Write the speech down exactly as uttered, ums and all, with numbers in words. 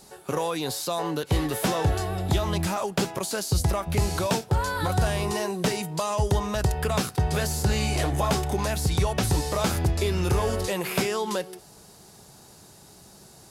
Roy en Sander in de flow. Jannik houdt de processen strak in go. Martijn en Dave bouwen met kracht. Wesley en Wout commercie op zijn pracht. In rood en geel met